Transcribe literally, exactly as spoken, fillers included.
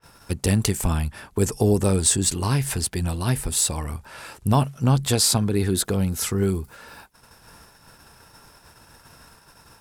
identifying with all those whose life has been a life of sorrow, not, not just somebody who's going through